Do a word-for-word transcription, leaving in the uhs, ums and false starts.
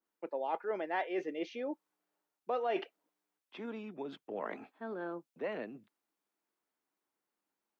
with the locker room, and that is an issue. But, like... Judy was boring. Hello. Then...